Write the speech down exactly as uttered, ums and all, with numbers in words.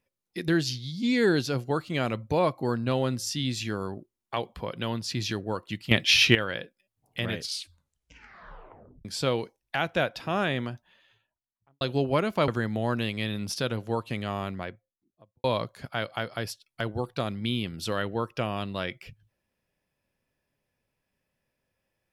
there's years of working on a book where no one sees your output, no one sees your work, you can't share it. And right. it's so at that time, I'm like, well, what if I every morning and instead of working on my book, I, I, I, I worked on memes, or I worked on like